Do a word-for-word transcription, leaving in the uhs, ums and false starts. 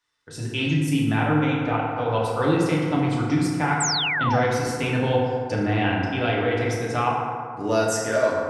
It says agency Mattermate dot co helps early stage companies reduce C A C and drive sustainable demand. Eli, you ready to take us to the top? Let's go.